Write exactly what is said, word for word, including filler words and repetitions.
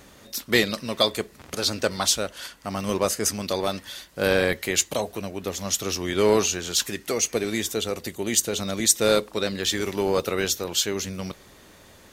Bé, no, no cal que presentem massa a Manuel Vázquez Montalbán, eh, que és prou conegut dels nostres oïdors, és escriptor, periodistes, articulistes, analista, podem llegir-lo a través dels seus innumerables